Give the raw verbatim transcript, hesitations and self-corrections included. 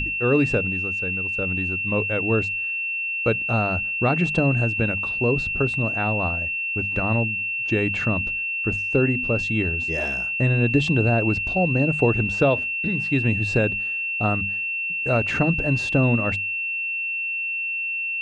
early seventies, let's say, middle seventies at, mo- at worst. But uh, Roger Stone has been a close personal ally with Donald J. Trump for thirty plus years. Yeah. And in addition to that, it was Paul Manafort himself, excuse me, who said um, uh, Trump and Stone are